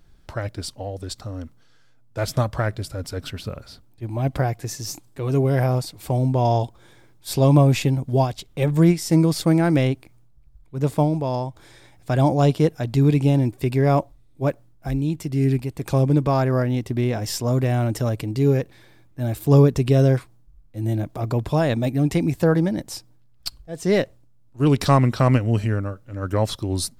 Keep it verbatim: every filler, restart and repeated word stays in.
practice all this time. That's not practice, that's exercise. Dude, my practice is go to the warehouse, foam ball, slow motion, watch every single swing I make with a foam ball. If I don't like it, I do it again and figure out what I need to do to get the club in the body where I need it to be. I slow down until I can do it. Then I flow it together, and then I'll go play. It might only take me thirty minutes. That's it. Really common comment we'll hear in our in our golf schools,